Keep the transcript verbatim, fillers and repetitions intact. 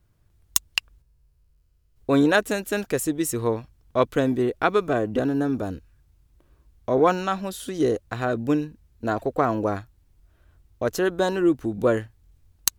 Onyina tsentsen kɛse bi si hɔ. Ɔprɛmbir ababar dua no ne mban. Ɔwɔ n'ahosu yɛ ahabun na akokɔ angua. Ɔkyerɛbɛn no repuw bɔr.